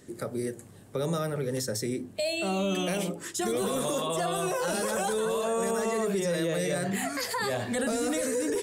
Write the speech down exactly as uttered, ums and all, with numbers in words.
kabit. Pengembangan organisasi. Eh. Kan siapa tuh? Siapa tuh? Siapa tuh? Lihat aja di video saya kan. Ya. Enggak ada di sini, di sini.